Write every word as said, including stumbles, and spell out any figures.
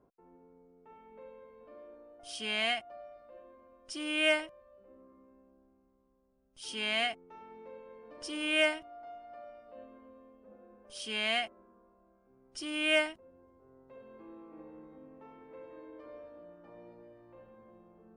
学接学接学接